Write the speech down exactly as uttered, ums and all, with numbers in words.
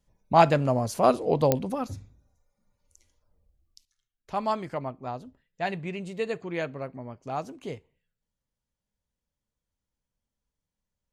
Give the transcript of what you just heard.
Madem namaz farz, o da oldu farz. Tamam yıkamak lazım. Yani birincide de kuru yer bırakmamak lazım ki